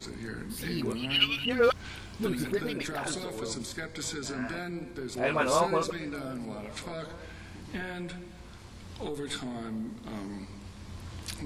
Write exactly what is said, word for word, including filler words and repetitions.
Here in sí, England. There's a bit drops off with some skepticism. Then there's a lot of science being done, a lot of talk, and over time. Um,